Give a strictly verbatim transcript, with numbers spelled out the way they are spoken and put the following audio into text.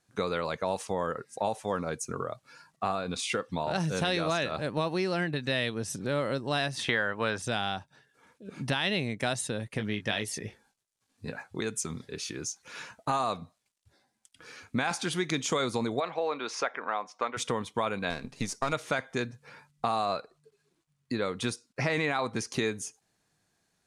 go there like all four all four nights in a row uh, in a strip mall. I'll tell you what, what we learned today was, or last year was uh, dining in Augusta can be dicey. Yeah, we had some issues. Um, Masters Week in Choi was only one hole into his second round. Thunderstorms brought an end. He's unaffected, uh, you know, just hanging out with his kids.